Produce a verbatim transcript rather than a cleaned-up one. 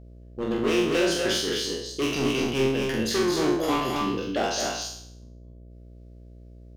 When the rain does persist, it can contain a considerable quantity of dust.